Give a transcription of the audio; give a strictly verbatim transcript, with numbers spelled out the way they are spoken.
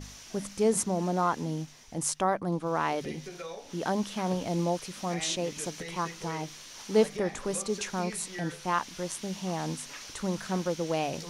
With dismal monotony and startling variety, the uncanny and multiform shapes of the cacti lift their twisted trunks and fat, bristly hands to encumber the way.